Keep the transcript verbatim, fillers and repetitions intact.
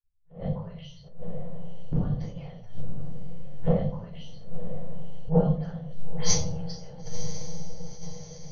Vanquished. Once again. Vanquished. Well done.